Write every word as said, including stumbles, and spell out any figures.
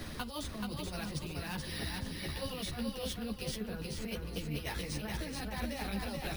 con motivo de la festividad de Todos los Santos, lo que se traduce en viajes. A las tres de la tarde arranca la operación